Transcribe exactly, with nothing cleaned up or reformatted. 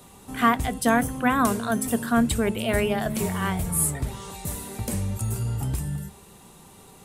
Pat a dark brown onto the contoured area of your eyes.